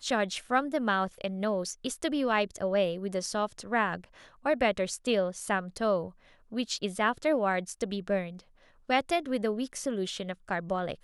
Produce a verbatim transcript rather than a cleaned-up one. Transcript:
discharge from the mouth and nose is to be wiped away with a soft rag, or better still, some tow, which is afterwards to be burned, wetted with a weak solution of carbolic.